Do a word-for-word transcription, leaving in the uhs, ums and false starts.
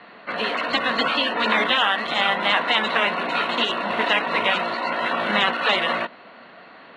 The tip of the teat when you're done, and that sanitizes the teat and protects against mastitis.